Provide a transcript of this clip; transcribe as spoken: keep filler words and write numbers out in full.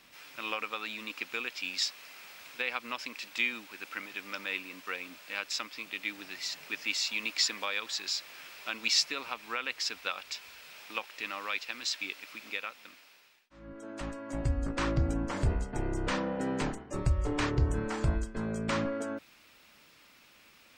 and a lot of other unique abilities, they have nothing to do with the primitive mammalian brain. They had something to do with this, with this unique symbiosis, and we still have relics of that locked in our right hemisphere if we can get at them.